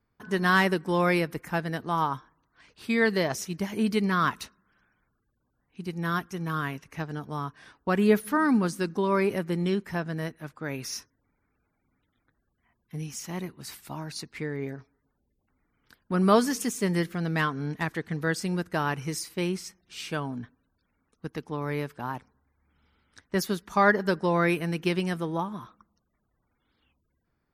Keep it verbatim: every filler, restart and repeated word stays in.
Deny the glory of the covenant law. Hear this. He, he did not. He did not deny the covenant law. What he affirmed was the glory of the new covenant of grace. And he said it was far superior. When Moses descended from the mountain after conversing with God, his face shone with the glory of God. This was part of the glory in the giving of the law.